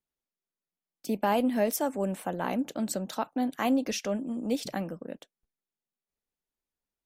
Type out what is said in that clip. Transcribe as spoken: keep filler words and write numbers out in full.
Die beiden Hölzer wurden verleimt und zum Trocknen einige Stunden nicht angerührt.